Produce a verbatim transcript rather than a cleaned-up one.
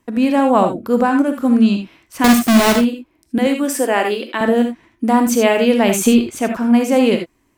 आरबी रावआव गोबां रोखोमनि सानस्नियारि, नै बोसोरारि आरो दानसेयारि लाइसि सेबखांनाय जायो।